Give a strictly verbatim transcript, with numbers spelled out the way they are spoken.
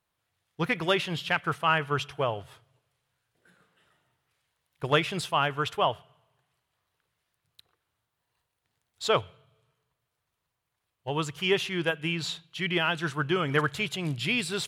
Look at Galatians chapter five, verse twelve. Galatians five, verse twelve. So, what was the key issue that these Judaizers were doing? They were teaching Jesus